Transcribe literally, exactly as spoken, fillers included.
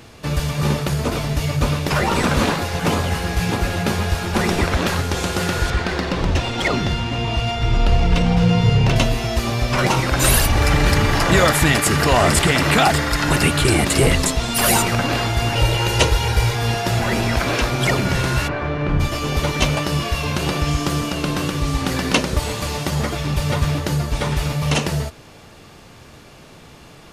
Your fancy claws can't cut, but they can't hit.